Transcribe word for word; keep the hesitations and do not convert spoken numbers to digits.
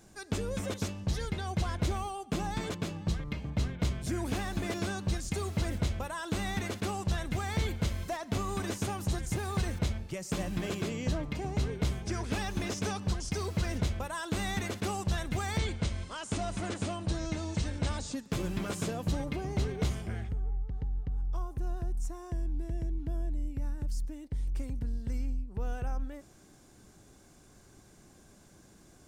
Guess that made it okay. You had me stuck on stupid, but I let it go that way. I suffered from delusion, I should put myself away. All the time and money I've spent, can't believe what I meant.